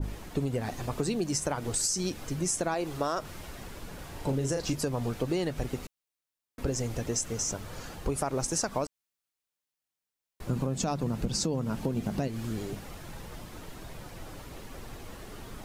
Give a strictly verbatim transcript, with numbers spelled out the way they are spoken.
Tu mi dirai, eh, ma così mi distrago. Sì, ti distrai, ma come esercizio va molto bene perché ti presenta te stessa. Puoi fare la stessa cosa. Ho incrociato una persona con i capelli